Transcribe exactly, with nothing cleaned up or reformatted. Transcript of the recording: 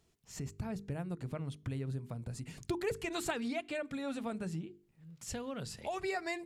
Se estaba esperando que fueran los playoffs en Fantasy. ¿Tú crees que no sabía que eran playoffs de Fantasy? Seguro sí. Obviamente